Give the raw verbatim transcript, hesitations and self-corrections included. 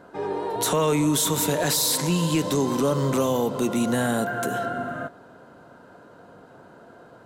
تا یوسف اصلی دوران را ببیند